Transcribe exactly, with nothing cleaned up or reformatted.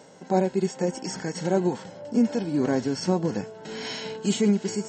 Пора перестать искать врагов. Интервью «Радио Свобода». Еще не посетили